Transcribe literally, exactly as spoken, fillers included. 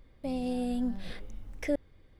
เองคือ